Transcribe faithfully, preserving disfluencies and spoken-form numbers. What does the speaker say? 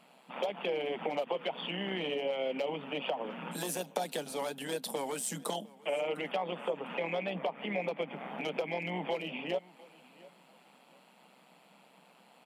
qu'on n'a pas perçu et euh, la hausse des charges. Les aides P A C, elles auraient dû être reçues quand ? euh, Le quinze octobre. Et on en a une partie, mais on n'a pas tout. Notamment nous pour les J A.